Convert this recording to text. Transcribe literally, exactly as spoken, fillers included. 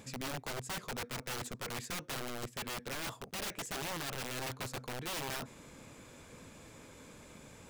recibió un consejo de parte del supervisor del Ministerio de Trabajo para que se dieran a arreglar las cosas con Rivera.